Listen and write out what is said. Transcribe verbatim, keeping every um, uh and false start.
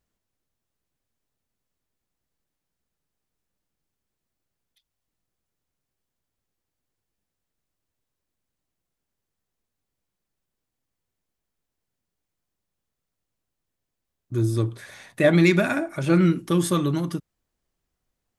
بالظبط. تعمل ايه بقى عشان توصل لنقطة